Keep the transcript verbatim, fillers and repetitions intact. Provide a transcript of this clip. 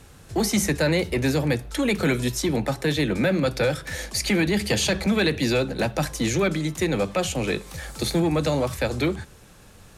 Aussi cette année et désormais tous les Call of Duty vont partager le même moteur, ce qui veut dire qu'à chaque nouvel épisode, la partie jouabilité ne va pas changer. Dans ce nouveau Modern Warfare deux,